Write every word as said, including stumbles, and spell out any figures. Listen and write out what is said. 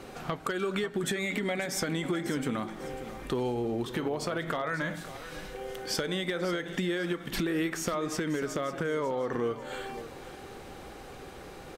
अब कई लोग ये पूछेंगे कि मैंने सनी को ही क्यों चुना, तो उसके बहुत सारे कारण हैं। सनी एक ऐसा व्यक्ति है जो पिछले एक साल से मेरे साथ है और